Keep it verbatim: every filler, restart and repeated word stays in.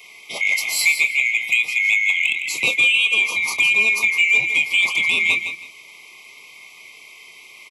Amendment.